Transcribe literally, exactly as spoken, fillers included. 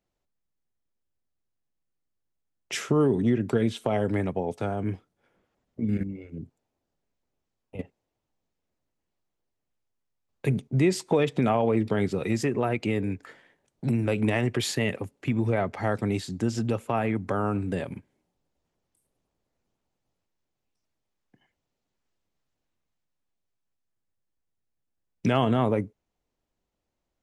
True, you're the greatest fireman of all time. Mm, yeah. Like, this question always brings up, is it like in mm, like ninety percent of people who have pyrokinesis, does the fire burn them? No, no, like